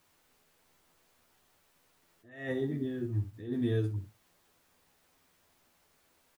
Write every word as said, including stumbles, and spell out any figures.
É ele mesmo, ele mesmo.